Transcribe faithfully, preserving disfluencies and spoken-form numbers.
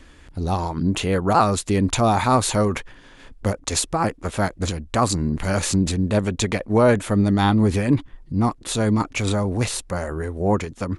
Alarmed, he aroused the entire household, but despite the fact that a dozen persons endeavoured to get word from the man within, not so much as a whisper rewarded them.